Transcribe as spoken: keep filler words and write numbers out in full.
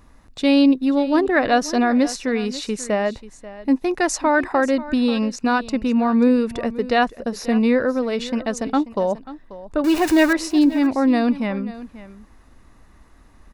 Jane, you will wonder at us and our mysteries, she said, and think us hard-hearted beings not to be more moved at the death of so near a relation as an uncle, but we have never seen him or known him.